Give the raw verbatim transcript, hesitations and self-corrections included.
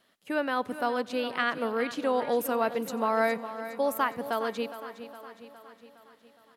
Q M L Pathology at Maroochydore also open tomorrow. Foresight Pathology.